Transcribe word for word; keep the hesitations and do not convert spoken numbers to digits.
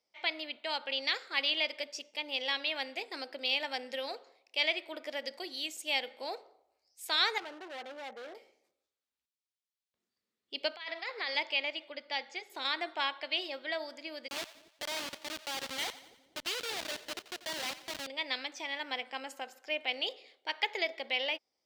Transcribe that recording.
பண்ணி விட்டோம் அப்படின்னா அடியில் இருக்க சிக்கன் எல்லாமே வந்து நமக்கு மேலே வந்துடும். கிளறி கொடுக்கறதுக்கும் ஈஸியாக இருக்கும். சாதம் வந்து உடையாது. இப்போ பாருங்கள், நல்லா கிளறி கொடுத்தாச்சு. சாதம் பார்க்கவே எவ்வளோ உதிரி உதிரியாக பாருங்கள். வீடியோ லைக் பண்ணுங்க. நம்ம சேனலை மறக்காமல் சப்ஸ்கிரைப் பண்ணி பக்கத்தில் இருக்க பெல்லை